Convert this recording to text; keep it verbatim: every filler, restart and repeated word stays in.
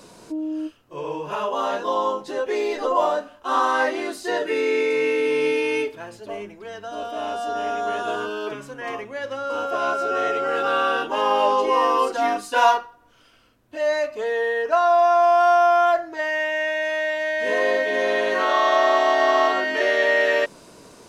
Oh, how I long to be the one I used to be. Fascinating rhythm, fascinating rhythm, fascinating rhythm, fascinating rhythm. Oh, won't you stop? Pick it on me. Pick it on me.